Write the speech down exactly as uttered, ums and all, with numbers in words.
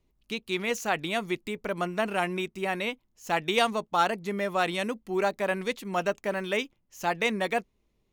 ਕਿ ਕਿਵੇਂ ਸਾਡੀਆਂ ਵਿੱਤੀ ਪ੍ਰਬੰਧਨ ਰਣਨੀਤੀਆਂ ਨੇ ਸਾਡੀਆਂ ਵਪਾਰਕ ਜ਼ਿੰਮੇਵਾਰੀਆਂ ਨੂੰ ਪੂਰਾ ਕਰਨ ਵਿੱਚ ਮਦਦ ਕਰਨ ਲਈ ਸਾਡੇ ਨਕਦ